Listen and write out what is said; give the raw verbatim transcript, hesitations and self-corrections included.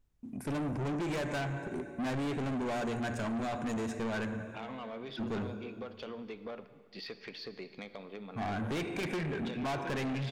Film भूल भी गया था, मैं भी ये फिल्म दोबारा देखना चाहूंगा अपने देश के बारे में। हाँ मैं भी सोच रहा हूँ एक बार चलूँ एक बार जिसे फिर से देखने का मुझे मन। हाँ देख के फिर बात करेंगे।